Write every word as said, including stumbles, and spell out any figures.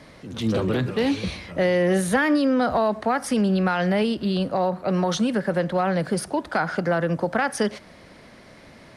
Dzień dobry. dobry. Zanim o płacy minimalnej i o możliwych ewentualnych skutkach dla rynku pracy,